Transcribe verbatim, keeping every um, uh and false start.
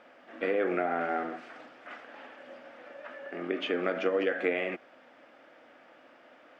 è una, invece una gioia che è